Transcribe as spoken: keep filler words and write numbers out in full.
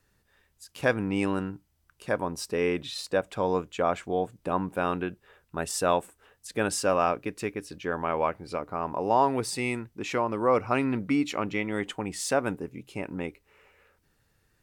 It's Kevin Nealon, Kev on stage, Steph Tolev, Josh Wolf, Dumbfounded, myself. It's going to sell out. Get tickets at jeremiah watkins dot com, along with seeing the show on the road, Huntington Beach on January twenty-seventh if you can't make